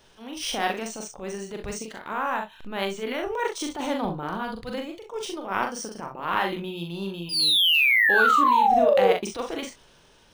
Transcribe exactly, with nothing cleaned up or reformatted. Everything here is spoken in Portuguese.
não enxerga essas coisas e depois fica, ah, mas ele é um artista renomado, poderia ter continuado o seu trabalho, mimimi, mimimi. Hoje o livro é Estou Feliz